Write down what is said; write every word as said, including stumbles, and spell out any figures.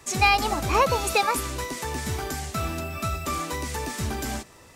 しないにも耐えてみせます。